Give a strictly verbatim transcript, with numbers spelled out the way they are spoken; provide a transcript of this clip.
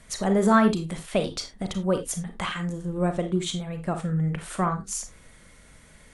as well as I do, the fate that awaits him at the hands of the revolutionary government of France.